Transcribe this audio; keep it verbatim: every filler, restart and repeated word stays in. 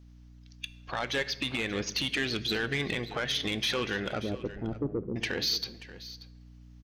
Projects begin with teachers observing and questioning children about the topic of interest.